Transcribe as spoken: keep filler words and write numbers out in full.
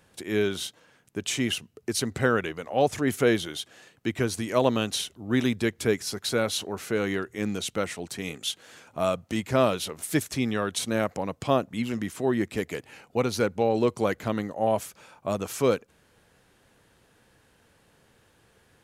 is the Chiefs. It's imperative in all three phases because the elements really dictate success or failure in the special teams. Uh, because of a fifteen-yard snap on a punt, even before you kick it, what does that ball look like coming off uh, the foot?